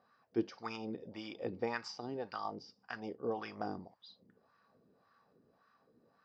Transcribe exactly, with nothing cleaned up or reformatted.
between the advanced cynodonts and the early mammals.